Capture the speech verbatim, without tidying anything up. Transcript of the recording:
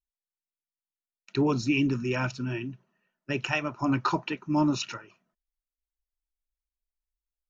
Towards the end of the afternoon, they came upon a Coptic monastery.